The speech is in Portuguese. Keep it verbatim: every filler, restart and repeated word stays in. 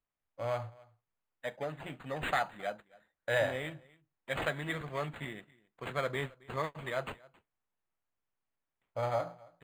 Ah. É quando assim, tu não sabe, tá ligado? É. E aí, essa mina que eu tô falando que, pô, parabéns, não, tá ligado? Aham.